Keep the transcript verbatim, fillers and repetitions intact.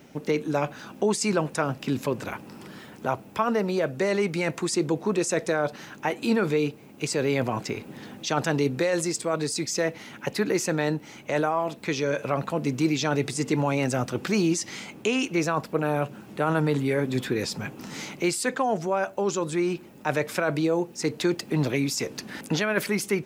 là aussi longtemps qu'il faudra. La pandémie a bel et bien poussé beaucoup de secteurs à innover et se réinventer. J'entends des belles histoires de succès à toutes les semaines et alors que je rencontre des dirigeants des petites et moyennes entreprises et des entrepreneurs dans le milieu du tourisme. Et ce qu'on voit aujourd'hui avec Frabio, c'est toute une réussite. J'aimerais féliciter